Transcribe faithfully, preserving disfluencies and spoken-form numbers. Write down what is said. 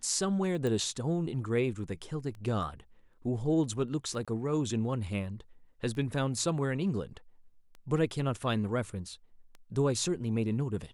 somewhere that a stone engraved with a Celtic god, who holds what looks like a rose in one hand, has been found somewhere in England, but I cannot find the reference, though I certainly made a note of it.